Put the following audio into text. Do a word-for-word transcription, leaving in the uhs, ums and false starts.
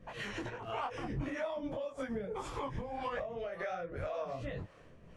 Yo, I'm posting this. Oh my, oh my god. Oh. Shit.